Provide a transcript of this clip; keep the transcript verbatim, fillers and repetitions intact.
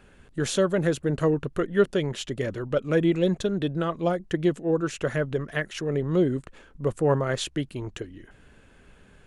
Your servant has been told to put your things together, but Lady Linton did not like to give orders to have them actually moved before my speaking to you."